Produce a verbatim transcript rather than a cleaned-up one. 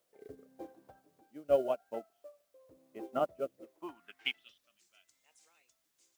You know what, folks? It's not just the food that keeps us